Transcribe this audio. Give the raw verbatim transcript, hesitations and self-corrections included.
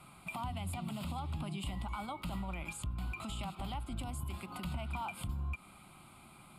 five and seven o'clock position to unlock the motors. Push up the left joystick to take off.